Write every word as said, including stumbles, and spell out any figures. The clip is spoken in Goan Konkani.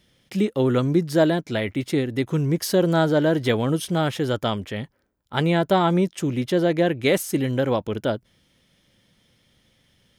इतलीं अवलंबीत जाल्यांत लायटीचेर देखून मिक्सर ना जाल्यार जेवणूच ना अशें जाता आमचें, आनी आतां आमी चुलीच्या जाग्यार गॅस सिलिंडर वापरतात.